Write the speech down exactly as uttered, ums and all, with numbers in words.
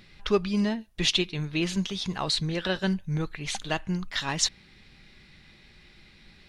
Turbine besteht im Wesentlichen aus mehreren möglichst glatten Kreis